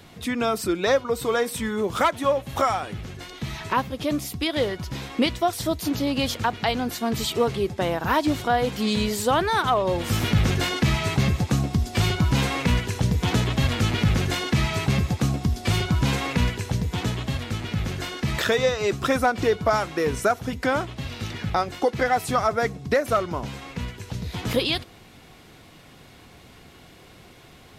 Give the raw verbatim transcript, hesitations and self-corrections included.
Tuna se lève le soleil sur Radio Frei. African Spirit. Mittwochs vierzehntägig ab einundzwanzig Uhr geht bei Radio Frei die Sonne auf. Créé et présenté par des Africains en coopération avec des Allemands. Kreiert